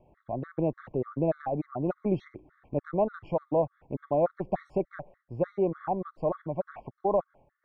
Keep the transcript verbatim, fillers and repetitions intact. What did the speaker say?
وعندنا تحتيه، عندنا لاعبين، عندنا كل شيء. نتمنى ان شاء الله ان الميار تفتح سكه زي محمد صلاح ما فتح في الكوره